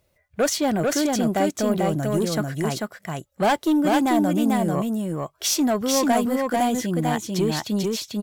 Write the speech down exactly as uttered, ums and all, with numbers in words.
ロシアのプーチン大統領の夕食会、ワーキングディナーのメニューを岸信夫外務副大臣がじゅうしちにち